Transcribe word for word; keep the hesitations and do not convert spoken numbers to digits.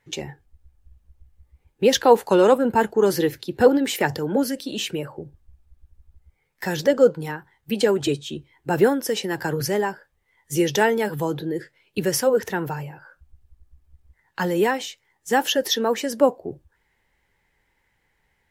Mieszkał w kolorowym parku rozrywki, pełnym świateł, muzyki i śmiechu. Każdego dnia widział dzieci bawiące się na karuzelach, zjeżdżalniach wodnych i wesołych tramwajach. Ale Jaś zawsze trzymał się z boku.